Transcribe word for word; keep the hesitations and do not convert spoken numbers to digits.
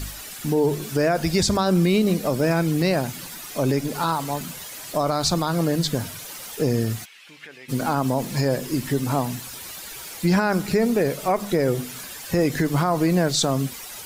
må være, det giver så meget mening at være nær og lægge en arm om. Og der er så mange mennesker, øh, du kan lægge en arm om her i København. Vi har en kæmpe opgave her i København Vineyard, som